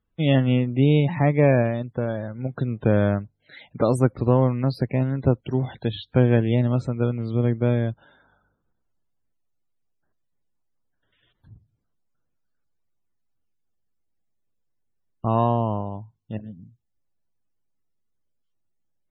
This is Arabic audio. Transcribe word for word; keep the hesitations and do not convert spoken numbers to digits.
يعني دي حاجة انت ممكن ت... انت قصدك تطور من نفسك، يعني انت تروح تشتغل، يعني مثلا ده بالنسبة لك ده. اه يعني